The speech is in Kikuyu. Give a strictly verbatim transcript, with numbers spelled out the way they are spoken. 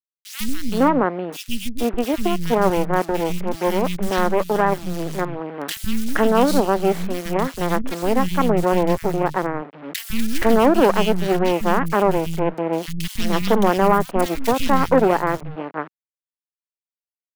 No mami, ingĩgĩtua kwa wega ndorete mbere nawe ũrathiĩ na mwena. Kang'aurũ gagĩciria na gakĩmwĩra kamwĩrorere ũrĩa arathiĩ. Kang'aurũ agĩthiĩ wega arorete mbere, nake mwana wake agĩbuata ũrĩa athiaga.